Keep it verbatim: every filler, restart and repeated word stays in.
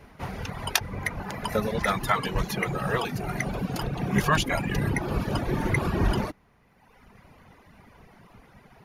That little downtown we went to in the early time when we first got here.